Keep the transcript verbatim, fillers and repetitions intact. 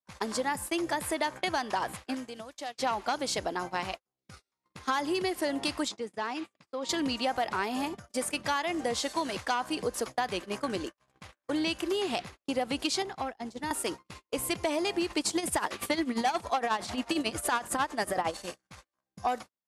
अंजना सिंह का सेडक्टिव अंदाज इन दिनों चर्चाओं का विषय बना हुआ है। हाल ही में फिल्म के कुछ डिजाइन सोशल मीडिया पर आए हैं, जिसके कारण दर्शकों में काफी उत्सुकता देखने को मिली। उल्लेखनीय है कि रवि किशन और अंजना सिंह इससे पहले भी पिछले साल फिल्म लव और राजनीति में साथ साथ नजर आए थे और